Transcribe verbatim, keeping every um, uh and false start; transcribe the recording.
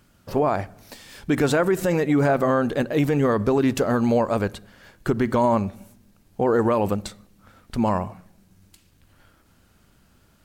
Why? Because everything that you have earned, and even your ability to earn more of it, could be gone or irrelevant tomorrow.